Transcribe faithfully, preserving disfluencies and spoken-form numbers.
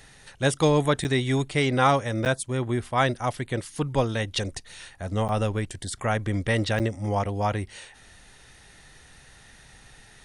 Let's go over to the U K now, and that's where we find African football legend, and no other way to describe him, Benjani Mwaruwari.